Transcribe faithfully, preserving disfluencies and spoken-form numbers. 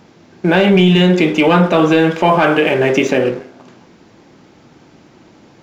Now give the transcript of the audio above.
nine million twenty one thousand four hundred and ninety seven